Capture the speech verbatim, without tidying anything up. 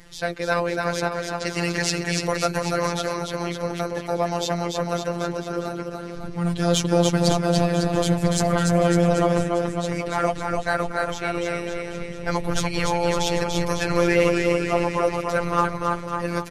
Se han quedado en casa, se tienen que sentir importantes, muy importantes, muy importantes, vamos a muy importantes. Bueno, ya su modo pensando en el próximo fin de semana, sí, claro, claro, claro, claro, sí. Hemos conseguido siete puntos de nueve y vamos por otros tres más.